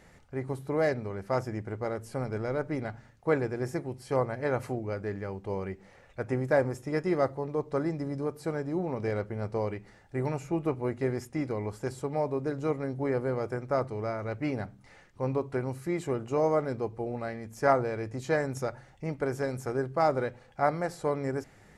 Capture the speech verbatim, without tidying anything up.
ricostruendo le fasi di preparazione della rapina, quelle dell'esecuzione e la fuga degli autori. L'attività investigativa ha condotto all'individuazione di uno dei rapinatori, riconosciuto poiché vestito allo stesso modo del giorno in cui aveva tentato la rapina. Condotto in ufficio, il giovane, dopo una iniziale reticenza in presenza del padre, ha ammesso ogni responsabilità